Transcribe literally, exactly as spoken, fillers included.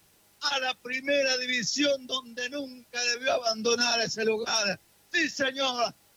a la primera división donde nunca debió abandonar ese lugar. Sí, señor,